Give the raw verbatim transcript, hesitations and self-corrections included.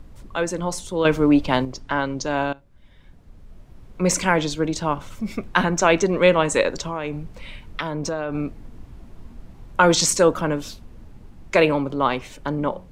I was in hospital over a weekend, and uh, miscarriage is really tough, and I didn't realise it at the time, and um, I was just still kind of getting on with life and not